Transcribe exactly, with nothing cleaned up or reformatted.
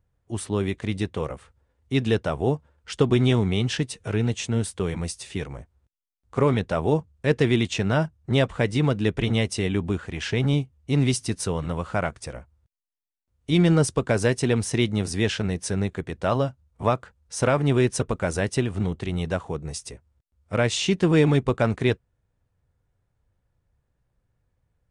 условий кредиторов и для того, чтобы не уменьшить рыночную стоимость фирмы. Кроме того, эта величина необходима для принятия любых решений инвестиционного характера. Именно с показателем средневзвешенной цены капитала, ВАК, сравнивается показатель внутренней доходности, рассчитываемый по конкретному